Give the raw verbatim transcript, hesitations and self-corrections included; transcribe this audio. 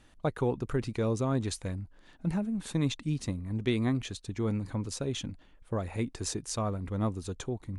I caught the pretty girl's eye just then, and having finished eating and being anxious to join the conversation, for I hate to sit silent when others are talking,